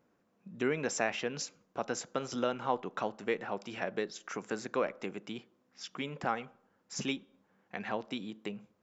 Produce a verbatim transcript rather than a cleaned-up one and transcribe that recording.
During the sessions, participants learn how to cultivate healthy habits through physical activity, screen time, sleep, and healthy eating.